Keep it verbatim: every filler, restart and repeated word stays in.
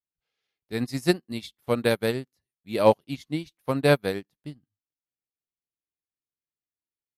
denn sie sind nicht von der Welt, wie auch ich nicht von der Welt bin.